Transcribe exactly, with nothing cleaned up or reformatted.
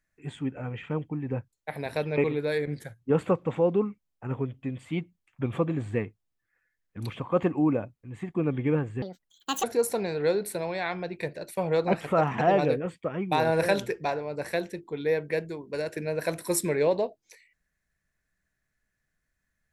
اسود، انا مش فاهم كل ده. احنا مش خدنا فاكر كل ده امتى؟ يا اسطى التفاضل، انا كنت نسيت بنفاضل ازاي. المشتقات الاولى نسيت كنا بنجيبها ازاي. عرفت يا اسطى ان رياضه ثانويه عامه دي كانت اتفه رياضه انا خدتها اتفه في حياتي حاجه بعد يا اسطى، ايوه بعد انا ما فاهم. دخلت بعد ما دخلت الكليه بجد، وبدات ان انا دخلت قسم رياضه.